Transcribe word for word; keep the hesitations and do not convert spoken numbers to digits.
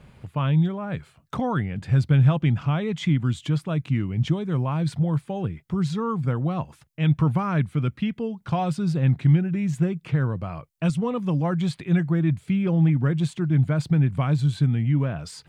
Simplifying your life. Corient has been helping high achievers just like you enjoy their lives more fully, preserve their wealth, and provide for the people, causes, and communities they care about. As one of the largest integrated fee-only registered investment advisors in the U S,